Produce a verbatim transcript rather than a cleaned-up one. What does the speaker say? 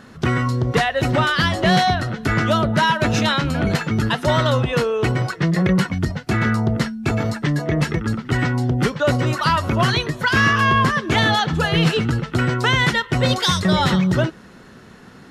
That is why I know your direction. I follow you. Look, those leaves are falling from yellow tree. Where the peacock are.